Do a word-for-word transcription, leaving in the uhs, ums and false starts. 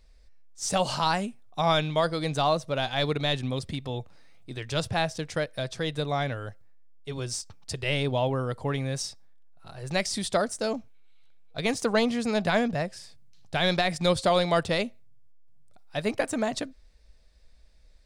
sell high on Marco Gonzalez, but I, I would imagine most people either just passed their tra- uh, trade deadline or it was today while we're recording this. Uh, his next two starts, though, against the Rangers and the Diamondbacks. Diamondbacks, no Starling Marte. I think that's a matchup